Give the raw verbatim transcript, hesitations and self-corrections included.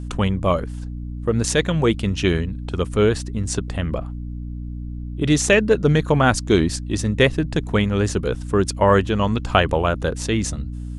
between both, from the second week in June to the first in September. It is said that the Michaelmas goose is indebted to Queen Elizabeth for its origin on the table at that season.